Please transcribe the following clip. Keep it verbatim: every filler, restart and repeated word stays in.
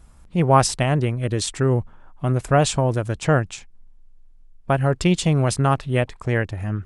He was standing, it is true, on the threshold of the church, but her teaching was not yet clear to him.